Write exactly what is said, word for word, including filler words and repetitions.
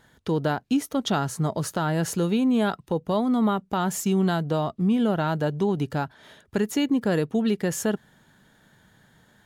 Toda istočasno ostaja Slovenija popolnoma pasivna do Milorada Dodika, predsednika Republike Srbije.